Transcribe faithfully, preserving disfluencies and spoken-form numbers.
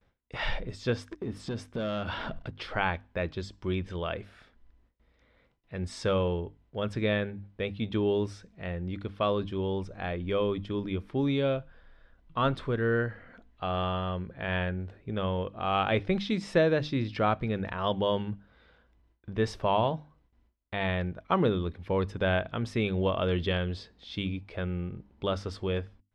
it's just it's just a, a track that just breathes life. And so once again, thank you, Jules. And you can follow Jules at Yo Julia Fulia on Twitter. Um, and you know, uh, I think she said that she's dropping an album this fall, and I'm really looking forward to that. I'm seeing what other gems she can bless us with